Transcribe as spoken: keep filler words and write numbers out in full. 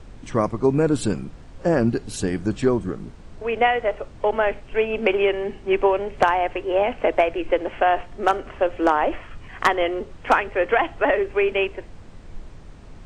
tropical medicine, and Save the Children. We know that almost three million newborns die every year, so babies in the first month of life. And in trying to address those, we need to